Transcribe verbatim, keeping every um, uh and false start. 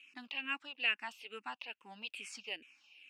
नोंथाङा फैब्ला गासिबो बाथ्राखौ मिथिसिगोन।